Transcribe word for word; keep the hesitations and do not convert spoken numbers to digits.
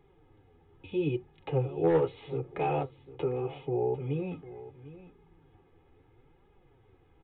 伊特沃斯嘎德佛米。